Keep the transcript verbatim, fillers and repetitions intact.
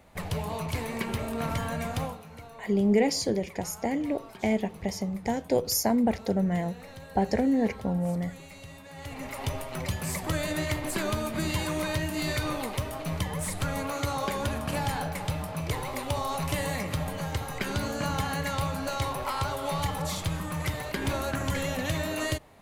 All'ingresso del castello è rappresentato San Bartolomeo, patrono del comune.